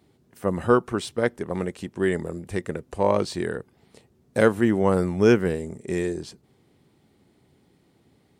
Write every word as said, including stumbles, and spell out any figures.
from her perspective, I'm going to keep reading, but I'm taking a pause here. Everyone living is